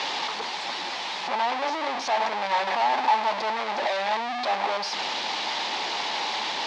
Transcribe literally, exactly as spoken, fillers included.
When I visited South America, I had dinner with Aaron Douglas